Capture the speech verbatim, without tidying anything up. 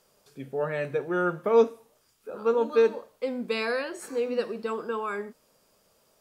beforehand that we're both a little, a little bit embarrassed, maybe that we don't know our